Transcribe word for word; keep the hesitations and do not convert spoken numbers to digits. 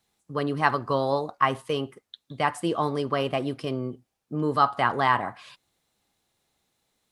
when you have a goal, I think that's the only way that you can move up that ladder.